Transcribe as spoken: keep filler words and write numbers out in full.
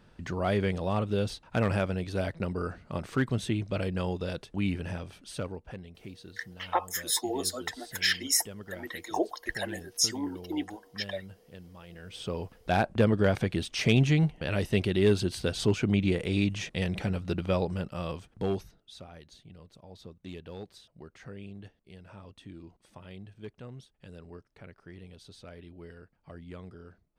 driving a lot of this. I don't have an exact number on frequency, but I know that we even have several pending cases now. Abflussrohre sollte man verschließen, damit der Geruch der Kanalisation in die Wohnung steigt. And minors. So that demographic is changing, and I think it is. It's the social media age and kind of the development of both sides. You know, it's also the adults. We're trained in how to find victims, and then we're kind of creating a society where our younger